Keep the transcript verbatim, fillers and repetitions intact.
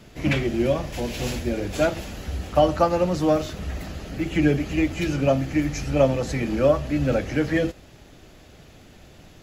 Güne geliyor. Porsiyonluk diyarbetler. Kalkanlarımız var. bir kilo, bir kilo iki yüz gram, bir kilo üç yüz gram arası geliyor. bin lira kilo fiyat.